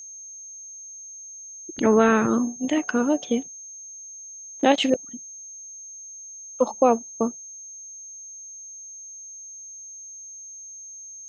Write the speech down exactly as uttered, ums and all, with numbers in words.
Waouh, d'accord, ok. Là, tu veux... Pourquoi, pourquoi?